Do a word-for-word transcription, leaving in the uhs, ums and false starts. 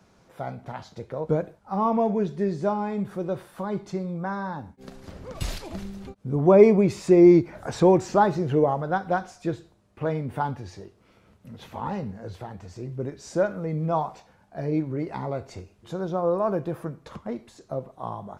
fantastical, but armor was designed for the fighting man. The way we see a sword slicing through armor, that, that's just plain fantasy. It's fine as fantasy, but it's certainly not a reality. So there's a lot of different types of armor.